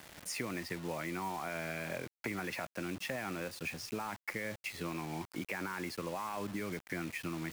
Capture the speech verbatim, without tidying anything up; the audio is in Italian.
se vuoi, no? Eh, prima le chat non c'erano, adesso c'è Slack, ci sono i canali solo audio che prima non ci sono mai